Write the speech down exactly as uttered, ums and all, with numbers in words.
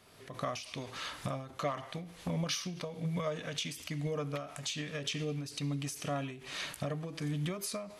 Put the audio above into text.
Пока что карту маршрута очистки города, очередности магистралей. Работа ведется.